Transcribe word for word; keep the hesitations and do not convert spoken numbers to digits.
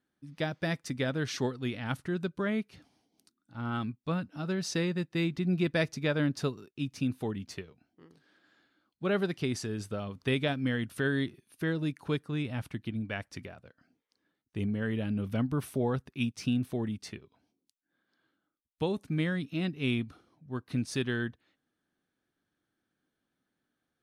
got back together shortly after the break, um, but others say that they didn't get back together until eighteen forty-two. Mm. Whatever the case is, though, they got married very fairly quickly after getting back together. They married on November fourth, eighteen forty-two. Both Mary and Abe were considered